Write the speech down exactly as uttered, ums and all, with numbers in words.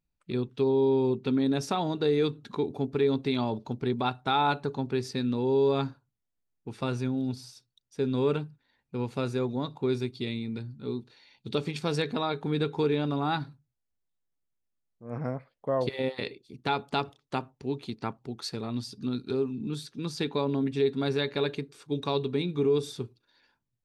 Eu tô também nessa onda aí. Eu co- comprei ontem, ó. Comprei batata, comprei cenoura. Vou fazer uns cenoura. Eu vou fazer alguma coisa aqui ainda. Eu, eu tô a fim de fazer aquela comida coreana lá, Aham. que Qual? é tá tá tapuki, tapuki, sei lá, não, sei- não- eu não, não sei qual é o nome direito, mas é aquela que fica um caldo bem grosso.